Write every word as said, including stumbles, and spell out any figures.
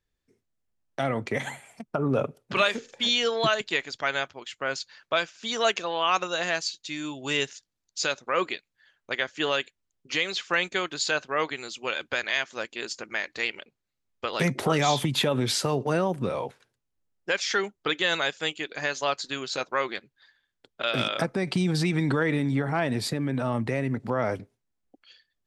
I don't care. I love. But I feel like, yeah, because Pineapple Express, but I feel like a lot of that has to do with Seth Rogen. Like, I feel like James Franco to Seth Rogen is what Ben Affleck is to Matt Damon. But like They play worse. off each other so well, though. That's true. But again, I think it has a lot to do with Seth Rogen. I Uh, think he was even great in Your Highness, him and um Danny McBride.